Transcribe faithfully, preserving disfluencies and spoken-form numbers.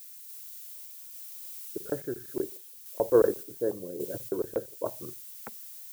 The pressure switch operates the same way as the recessed button.